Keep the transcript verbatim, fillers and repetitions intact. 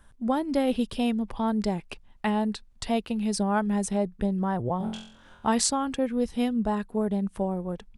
One day he came upon deck, and, taking his arm as had been my wont, I sauntered with him backward and forward.